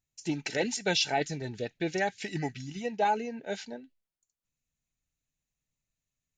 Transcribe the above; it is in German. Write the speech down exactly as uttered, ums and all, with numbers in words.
Den grenzüberschreitenden Wettbewerb für Immobiliendarlehen öffnen?